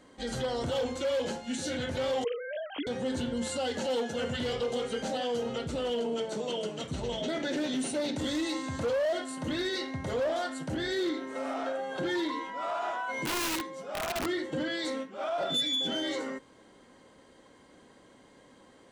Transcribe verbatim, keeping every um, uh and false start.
Just gotta know, no, you should've known. Original psycho, every other one's a clone, a clone, a clone, a clone. Let me hear you say beat, nuts, beat, nuts, beat, beat, beat, beat, beat, beat, beat.